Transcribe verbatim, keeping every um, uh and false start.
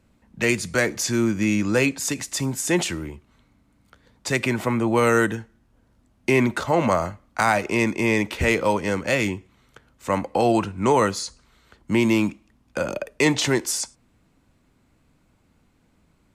dates back to the late sixteenth century, taken from the word Inkoma, I N N K O M A, from Old Norse, meaning uh, entrance